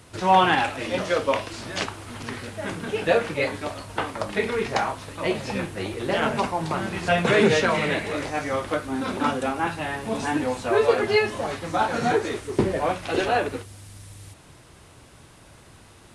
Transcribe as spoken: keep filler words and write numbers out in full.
Drawn out. Into a box. Yeah. Don't forget, figure it out, eighteen p, eleven o'clock on Monday. Same very show on the network. You have your equipment either down that end and your cell phone. Who's the producer? I don't know.